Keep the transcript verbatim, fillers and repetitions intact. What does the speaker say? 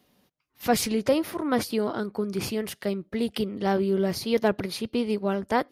Facilitar informació en condicions que impliquin la violació del principi d'igualtat